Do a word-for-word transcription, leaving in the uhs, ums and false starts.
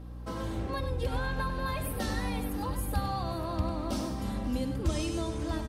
มันย้อนน้ำลายสายสงสารเมียนไม่มองพลัด